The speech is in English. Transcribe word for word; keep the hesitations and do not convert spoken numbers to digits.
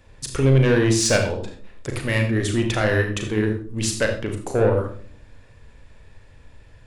Preliminaries settled. The commanders retired to their respective corps.